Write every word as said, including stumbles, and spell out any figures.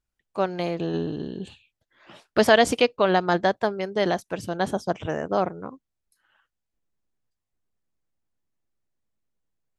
con el, pues ahora sí que con la maldad también de las personas a su alrededor, ¿no?